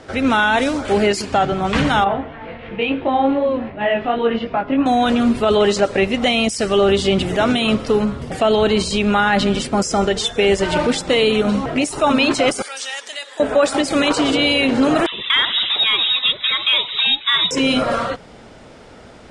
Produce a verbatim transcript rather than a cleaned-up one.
primário, o resultado nominal, bem como é, valores de patrimônio, valores da previdência, valores de endividamento, valores de margem de expansão da despesa de custeio. Principalmente esse projeto ele é composto principalmente de números